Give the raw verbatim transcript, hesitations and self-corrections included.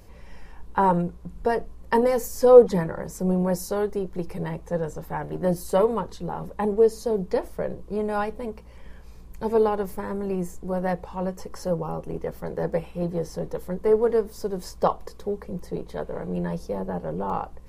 Um, but and they're so generous. I mean, we're so deeply connected as a family. There's so much love, and we're so different. You know, I think of a lot of families where their politics are wildly different, their behavior is so different, they would have sort of stopped talking to each other. I mean, I hear that a lot.